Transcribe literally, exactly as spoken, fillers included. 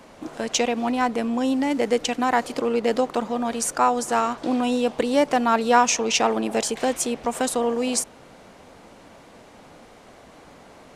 Ceremonia de mâine de decernare a titlului de doctor honoris causa unui prieten al Iașului și al Universității, profesorul Luis